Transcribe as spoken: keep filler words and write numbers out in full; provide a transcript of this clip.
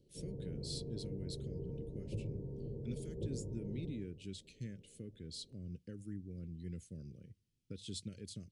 focus is always called into question. And the fact is the media just can't focus on everyone uniformly. That's just not, it's not